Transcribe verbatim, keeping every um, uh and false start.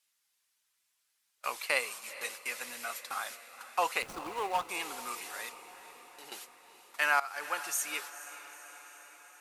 Okay, you've been given enough time. Okay, so we were walking into the movie, right? Mm-hmm. And uh, I went to see it